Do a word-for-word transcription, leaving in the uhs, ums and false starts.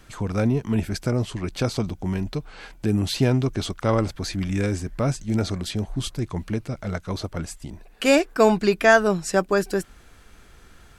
y Jordania manifestaron su rechazo al documento, denunciando que socava las posibilidades de paz y una solución justa y completa a la causa palestina. Qué complicado se ha puesto este